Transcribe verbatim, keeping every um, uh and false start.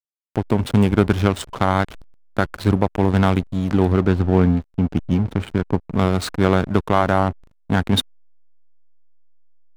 po tom, co někdo držel sucháč, tak zhruba polovina lidí dlouhodobě zvolní tím pitím, což jako skvěle dokládá nějakým